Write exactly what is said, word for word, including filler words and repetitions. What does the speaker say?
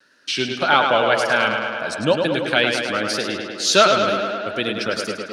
Put out by West Ham. That's not been the case. Man City certainly have been interested